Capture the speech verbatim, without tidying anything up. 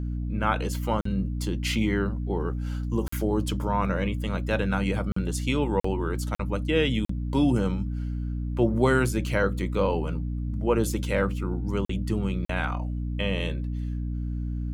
not as fun to cheer or look forward to Braun or anything like that. And now you have him in this heel role where it's kind of like, yeah, you boo him, but where does the character go? And what is the character really doing now? And